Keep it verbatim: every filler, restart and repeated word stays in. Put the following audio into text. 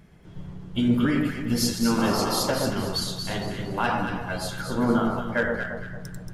In Greek, this is known as Stephanos, and in Latin as Corona Perca.